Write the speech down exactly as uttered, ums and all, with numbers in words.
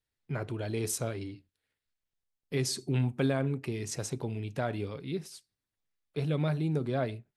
naturaleza y es un plan que se hace comunitario y es, es lo más lindo que hay.